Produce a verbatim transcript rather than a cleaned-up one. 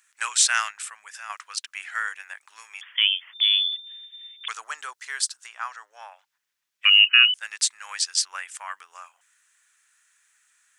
No sound from without was to be heard in that gloomy space, where the window pierced the outer wall, and its noises lay far below.